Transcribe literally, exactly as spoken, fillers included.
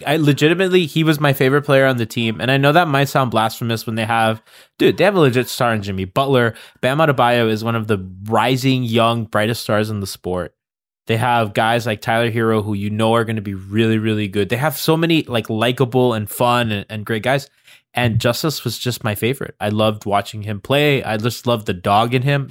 I legitimately, he was my favorite player on the team. And I know that might sound blasphemous when they have, dude, they have a legit star in Jimmy Butler. Bam Adebayo is one of the rising, young, brightest stars in the sport. They have guys like Tyler Hero, who you know are going to be really, really good. They have so many like likable and fun and, and great guys. And Justice was just my favorite. I loved watching him play. I just loved the dog in him.